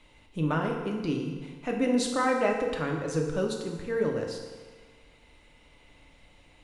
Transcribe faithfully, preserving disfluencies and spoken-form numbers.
He might, indeed, have been described at the time as a post-imperialist.